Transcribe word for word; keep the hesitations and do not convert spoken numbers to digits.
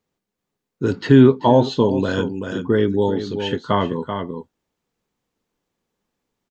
The two also led the Grey Wolves of Chicago.